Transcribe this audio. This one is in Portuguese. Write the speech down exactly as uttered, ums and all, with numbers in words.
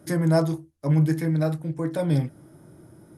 determinado, a um determinado comportamento.